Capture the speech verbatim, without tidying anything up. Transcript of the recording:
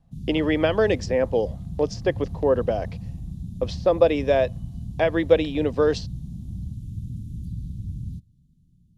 Can you remember an example, let's stick with quarterback, of somebody that everybody universe